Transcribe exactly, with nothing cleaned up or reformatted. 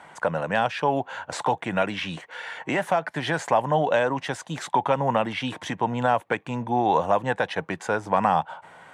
s Kamilem Jášou, skoky na lyžích. Je fakt, že slavnou éru českých skokanů na lyžích připomíná v Pekingu hlavně ta čepice zvaná